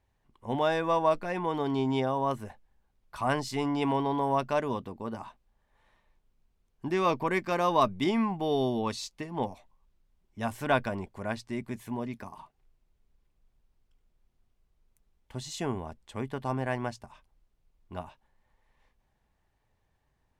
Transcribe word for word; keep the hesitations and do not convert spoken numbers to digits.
お前は若い者に似合わず、関心にもののわかる男だ。ではこれからは貧乏をしても安らかに暮らしていくつもりか。年春はちょいとためらいましたが、